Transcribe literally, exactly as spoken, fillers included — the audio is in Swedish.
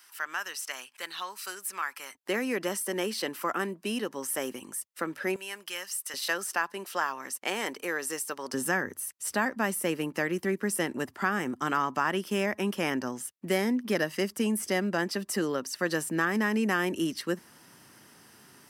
For Mother's Day, then Whole Foods Market. They're your destination for unbeatable savings. From premium gifts to show-stopping flowers and irresistible desserts. Start by saving thirty-three percent with Prime on all body care and candles. Then get a fifteen stem bunch of tulips for just nine ninety-nine each with...